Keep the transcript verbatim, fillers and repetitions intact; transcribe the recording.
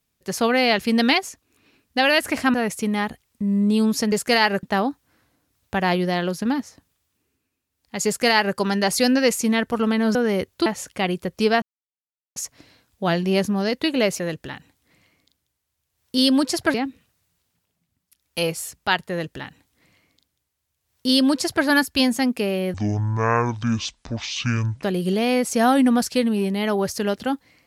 te sobre al fin de mes, la verdad es que jamás destinar ni un centavo, es que la recetado para ayudar a los demás. Así es que la recomendación de destinar por lo menos de tus caritativas o al diezmo de tu iglesia del plan. Y muchas personas es parte del plan. Y muchas personas piensan que donar diez por ciento a la iglesia, ay, nomás quieren mi dinero o esto y lo otro.